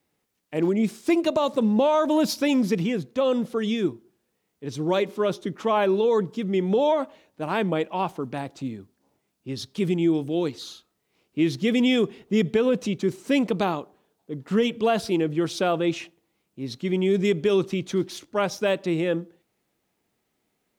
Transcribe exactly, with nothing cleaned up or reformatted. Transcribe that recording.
And when you think about the marvelous things that he has done for you, it is right for us to cry, Lord, give me more that I might offer back to you. He has given you a voice. He has given you the ability to think about the great blessing of your salvation. He has given you the ability to express that to him.